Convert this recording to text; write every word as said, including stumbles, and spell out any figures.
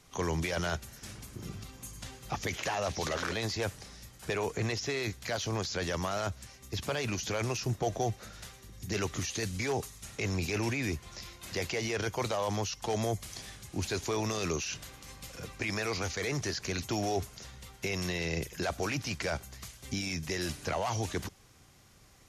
colombiana afectada por la violencia, pero en este caso nuestra llamada es para ilustrarnos un poco de lo que usted vio en Miguel Uribe, ya que ayer recordábamos cómo usted fue uno de los primeros referentes que él tuvo en eh, la política y del trabajo que